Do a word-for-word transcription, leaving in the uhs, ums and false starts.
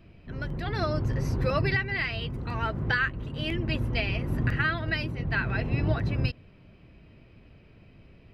McDonald's strawberry lemonades are back in business. How amazing is that, right? If you've been watching me